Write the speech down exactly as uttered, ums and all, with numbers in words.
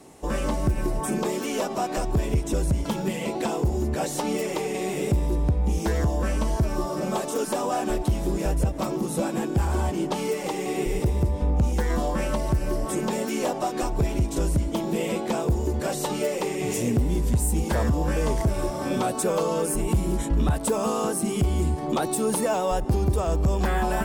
Tumelia paka kweli chozi imekauka shie. Machoza wana Kivu yatapanguzwa na nani die. Tumelia paka kweli chozi imekauka shie. Jimmy Visika Mumeka. Machozi, machozi, machozi ya watoto wa Goma.